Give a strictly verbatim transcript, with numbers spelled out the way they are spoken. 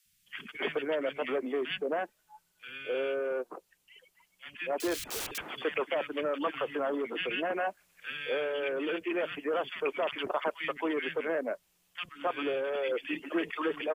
Problema قبل السنة بعدين توسعت من المنطقة الصناعية بسرنانة الانطلاق في دراسة توسعة مساحات التقوية بسرنانة قبل في بداية ولاية